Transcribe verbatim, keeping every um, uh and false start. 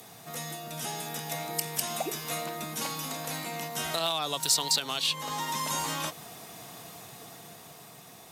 Oh, I love this song so much.